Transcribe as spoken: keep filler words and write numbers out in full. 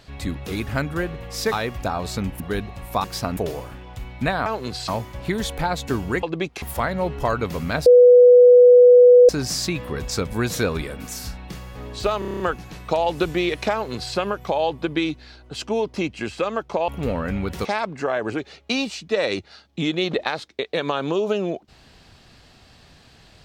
to eight hundred, six thousand, Fox on four. Now, here's Pastor Rick to be final part of a message, Secrets of Resilience. Some are called to be accountants. Some are called to be school teachers. Some are called Warren with the cab drivers. Each day, you need to ask, am I moving